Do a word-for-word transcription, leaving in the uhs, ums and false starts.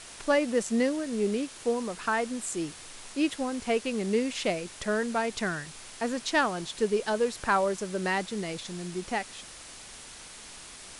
played this new and unique form of hide-and-seek, each one taking a new shape turn by turn, as a challenge to the other's powers of imagination and detection.